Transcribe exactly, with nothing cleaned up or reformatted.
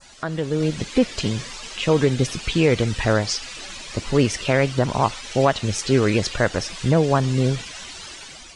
Under Louis the fifteenth, children disappeared in Paris. The police carried them off for what mysterious purpose, no one knew.